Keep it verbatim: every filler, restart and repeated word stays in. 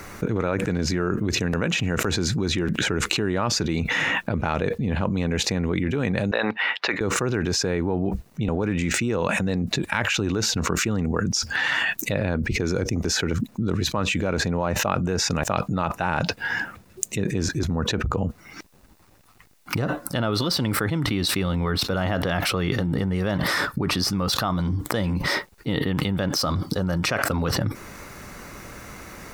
What I like then is your, with your intervention here, first is, was your sort of curiosity about it, you know, help me understand what you're doing. And then to go further to say, well, you know, what did you feel? And then to actually listen for feeling words. Uh, because I think this sort of, the response you got is saying, well, I thought this and I thought not that is, is more typical. Yeah. And I was listening for him to use feeling words, but I had to actually, in, in the event, which is the most common thing, in, invent some and then check them with him.